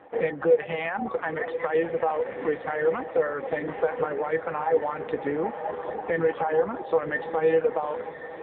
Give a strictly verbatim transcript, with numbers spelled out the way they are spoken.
in good hands. I'm excited about retirement. There are things that my wife and I want to do in retirement, so I'm excited about